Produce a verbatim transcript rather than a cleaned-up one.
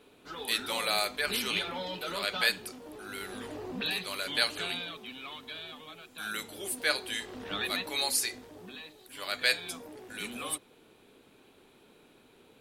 Et dans la bergerie, je répète, le loup est dans la bergerie. Le groove perdu va commencer. Je répète, le groove